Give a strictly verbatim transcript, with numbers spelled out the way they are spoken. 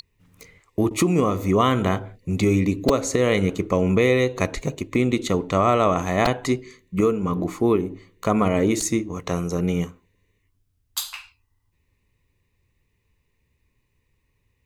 Uchumi wa viwanda ndio ilikuwa sera yenye kipaumbele katika kipindi cha utawala wa hayati John Magufuli kama rais wa Tanzania.